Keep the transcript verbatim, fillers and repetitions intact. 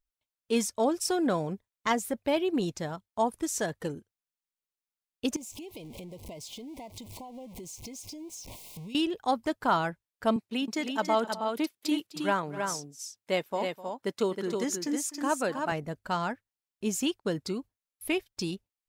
is also known as the perimeter of the circle. It is given in the question that to cover this distance, wheel of the car completed, completed about, about fifty, fifty rounds. rounds. Therefore, Therefore, the total, the total distance, distance covered by the car is equal to fifty